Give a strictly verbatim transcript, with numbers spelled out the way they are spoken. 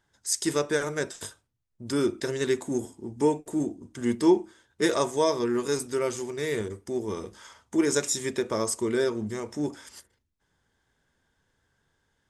ce qui va permettre de terminer les cours beaucoup plus tôt et avoir le reste de la journée euh, pour, euh, pour les activités parascolaires ou bien pour